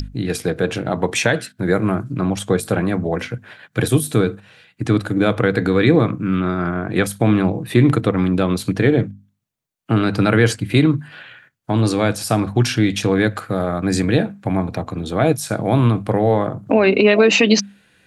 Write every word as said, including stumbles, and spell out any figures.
Если, опять же, обобщать, наверное, на мужской стороне больше присутствует. И ты вот когда про это говорила, я вспомнил фильм, который мы недавно смотрели. Это норвежский фильм. Он называется «Самый худший человек на Земле». По-моему, так он называется. Он про... Ой, я его еще не